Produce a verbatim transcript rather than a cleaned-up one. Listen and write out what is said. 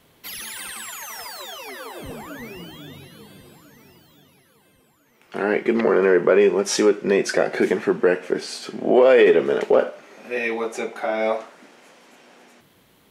Alright, good morning everybody. Let's see what Nate's got cooking for breakfast. Wait a minute, what? Hey, what's up, Kyle?